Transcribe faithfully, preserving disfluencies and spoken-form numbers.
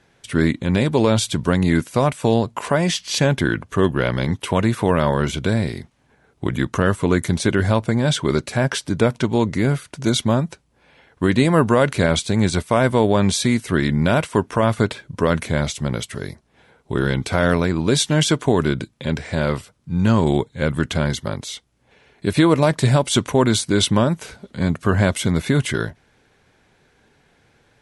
enable us to bring you thoughtful, Christ-centered programming twenty-four hours a day. Would you prayerfully consider helping us with a tax-deductible gift this month? Redeemer Broadcasting is a five oh one c three not-for-profit broadcast ministry. We're entirely listener-supported and have no advertisements. If you would like to help support us this month, and perhaps in the future,